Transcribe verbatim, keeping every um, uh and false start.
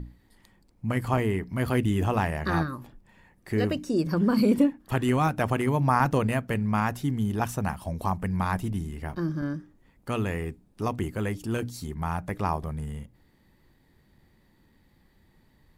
ไม่ค่อยไม่ค่อยดีเท่าไหร่อ่ะครับคือแล้วไปขี่ทำไมนะพอดีว่าแต่พอดีว่าม้าตัวนี้เป็นม้าที่มีลักษณะของความเป็นม้าที่ดีครับอ่าฮะก็เลยเล่าปี่ก็เลยเลิกขี่ม้าแต่กล่าวตัวนี้